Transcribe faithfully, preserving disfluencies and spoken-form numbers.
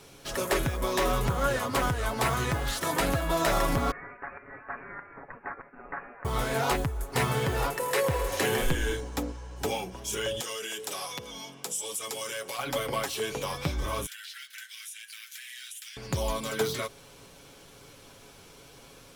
Señorita, солнце, море, пальмы, мохито. Разреши пригласить на фиесту, но анализ для...